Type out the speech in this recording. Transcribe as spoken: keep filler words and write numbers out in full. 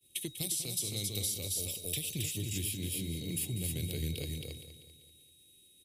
gepasst hat, sondern dass das technisch wirklich ein, ein Fundament dahinter hat.